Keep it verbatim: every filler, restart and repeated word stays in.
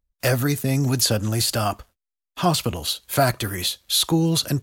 everything would suddenly stop. Hospitals, factories, schools, and